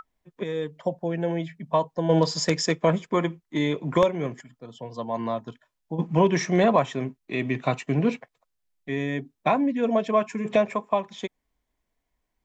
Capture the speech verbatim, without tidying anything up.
e, top oynamayı, ip atlamaması, seksek falan hiç böyle e, görmüyorum çocukları son zamanlardır. Bu- bunu düşünmeye başladım e, birkaç gündür. E, ben mi diyorum acaba çocukken çok farklı